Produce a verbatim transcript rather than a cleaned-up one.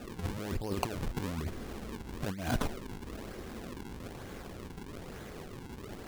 very political than that.